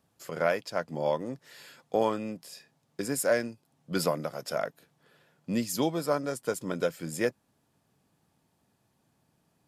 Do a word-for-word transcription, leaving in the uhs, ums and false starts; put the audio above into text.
Freitagmorgen und es ist ein besonderer Tag. Nicht so besonders, dass man dafür sehr